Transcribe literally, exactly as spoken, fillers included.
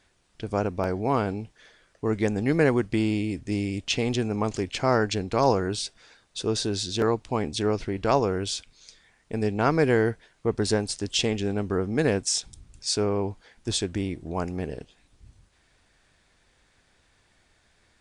divided by one, where again the numerator would be the change in the monthly charge in dollars. So this is zero point zero three dollars, and the denominator represents the change in the number of minutes, so this would be one minute.